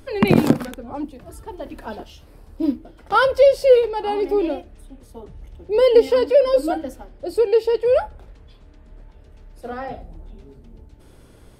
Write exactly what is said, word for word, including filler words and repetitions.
እኔ የለበትም አምጪ እስከለ ዲቃላሽ አምጪ እሺ መድኃኒቱ ነው ምን ልሸጪው ነው እሱ እሱ ልሸጪው ነው ስራዬ